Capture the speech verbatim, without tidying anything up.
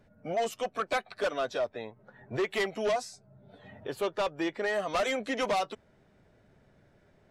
वो उसको प्रोटेक्ट करना चाहते हैं। दे केम टू अस। इस वक्त आप देख रहे हैं हमारी उनकी जो बात